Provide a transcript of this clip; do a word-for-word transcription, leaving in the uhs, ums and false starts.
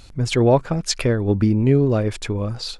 Mister Walcott's care will be new life to us.